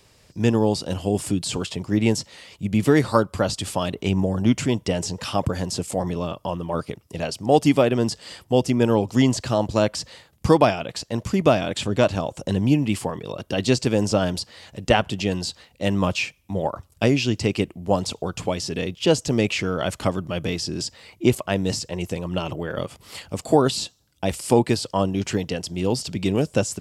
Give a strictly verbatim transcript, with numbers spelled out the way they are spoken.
minerals, and whole food sourced ingredients, you'd be very hard-pressed to find a more nutrient-dense and comprehensive formula on the market. It has multivitamins, multi-mineral greens complex, probiotics and prebiotics for gut health, an immunity formula, digestive enzymes, adaptogens, and much more. I usually take it once or twice a day just to make sure I've covered my bases if I missed anything I'm not aware of. Of course, I focus on nutrient-dense meals to begin with. That's the